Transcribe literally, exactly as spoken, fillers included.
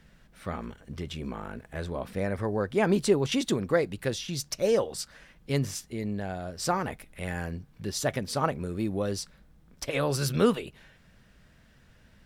from Digimon as well. Fan of her work. Yeah, me too. Well, she's doing great because she's Tails in in uh, Sonic, and the second Sonic movie was Tails' movie.